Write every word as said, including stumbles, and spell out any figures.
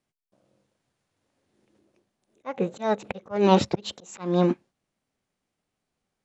как сделать прикольные штучки самим